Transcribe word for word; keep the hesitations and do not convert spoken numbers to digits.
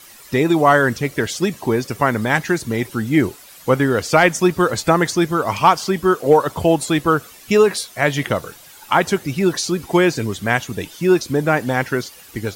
Daily Wire and take their sleep quiz to find a mattress made for you. Whether you're a side sleeper, a stomach sleeper, a hot sleeper, or a cold sleeper, Helix has you covered. I took the Helix sleep quiz and was matched with a Helix Midnight mattress because